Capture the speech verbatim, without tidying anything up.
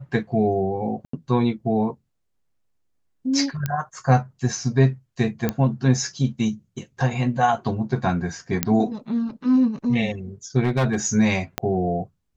ってこう、本当にこう、ね。力使って滑ってて、本当にスキーっていや大変だと思ってたんですけど、うんうんうんうええ、ん。それがですね、こう